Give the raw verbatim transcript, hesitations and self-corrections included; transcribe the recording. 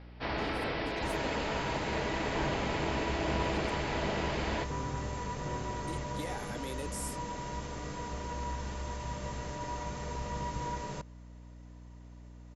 Yeah, I mean, it's...